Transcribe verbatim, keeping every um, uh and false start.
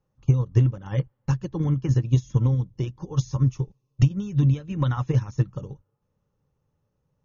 और दिल बनाए ताकि तुम उनके जरिए सुनो, देखो और समझो, दीनी दुनियावी मुनाफे हासिल करो।